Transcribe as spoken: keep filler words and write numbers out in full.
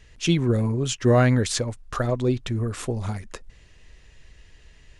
She rose, drawing herself proudly to her full height.